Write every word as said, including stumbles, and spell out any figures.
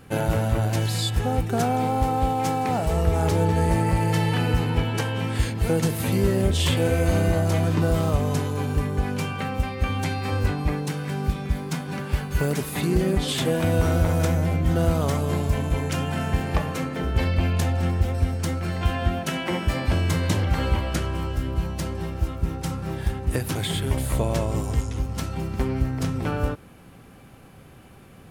I struggle, I believe, for the future, no. For the future, no. If I should fall,